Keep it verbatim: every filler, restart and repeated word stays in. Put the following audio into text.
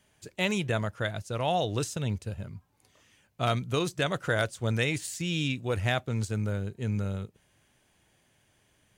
any Democrats at all listening to him. Um, those Democrats, when they see what happens in the in the